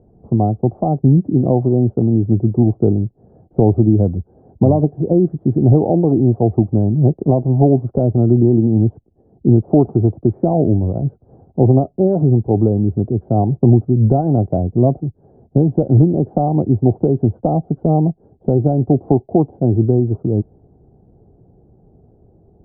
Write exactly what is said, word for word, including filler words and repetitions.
gemaakt, wat vaak niet in overeenstemming is met de doelstelling zoals we die hebben. Maar laat ik eens eventjes een heel andere invalshoek nemen. Hè. Laten we vervolgens eens kijken naar de leerlingen in het, in het voortgezet speciaal onderwijs. Als er nou ergens een probleem is met examens, dan moeten we daar naar kijken. Laten we, hè, hun examen is nog steeds een staatsexamen. Zij zijn tot voor kort zijn ze bezig geweest